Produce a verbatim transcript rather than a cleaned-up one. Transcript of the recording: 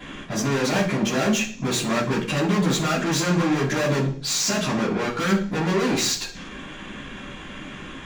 As near as I can judge, Miss Margaret Kendall does not resemble your dreaded settlement worker in the least.